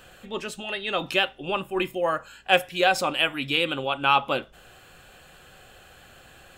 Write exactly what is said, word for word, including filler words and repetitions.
People just want to, you know, get one forty-four F P S on every game and whatnot, but